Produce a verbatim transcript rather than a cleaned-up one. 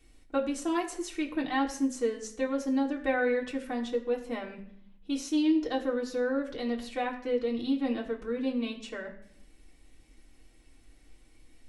But besides his frequent absences, there was another barrier to friendship with him. He seemed of a reserved and abstracted and even of a brooding nature.